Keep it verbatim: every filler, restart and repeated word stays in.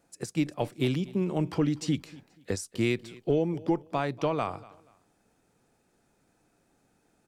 Es geht auf Eliten und Politik. Es geht um Goodbye Dollar.